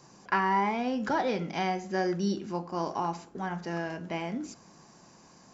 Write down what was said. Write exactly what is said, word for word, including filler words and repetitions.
I got in as the lead vocal of one of the bands